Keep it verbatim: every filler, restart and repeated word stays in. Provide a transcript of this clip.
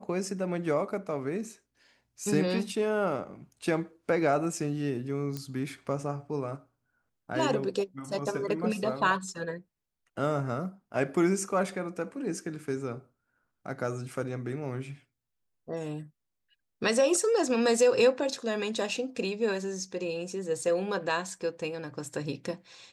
coisa assim da mandioca, talvez. Sempre Uhum. tinha, tinha pegada assim de, de uns bichos que passavam por lá. Aí Claro, meu, porque de meu avô certa sempre maneira é comida mostrava. fácil, né? Aham. Aí por isso que eu acho que era até por isso que ele fez a, a casa de farinha bem longe. É. Mas é isso mesmo, mas eu, eu particularmente acho incrível essas experiências. Essa é uma das que eu tenho na Costa Rica.